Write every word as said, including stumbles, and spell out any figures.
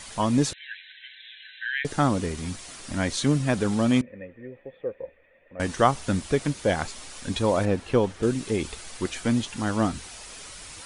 On this accommodating, and I soon had them running in a beautiful circle, when I dropped them thick and fast until I had killed thirty-eight, which finished my run.